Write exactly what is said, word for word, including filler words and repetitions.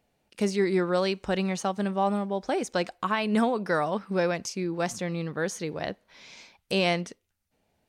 because you're you're really putting yourself in a vulnerable place. But like, I know a girl who I went to Western University with, and